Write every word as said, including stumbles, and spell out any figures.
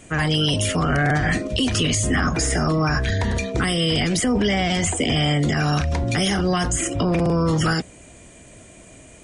running it for eight years now. So uh, I am so blessed, and uh, I have lots of uh,